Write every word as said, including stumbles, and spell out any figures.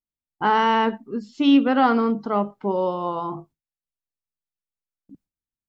Eh, sì, però non troppo.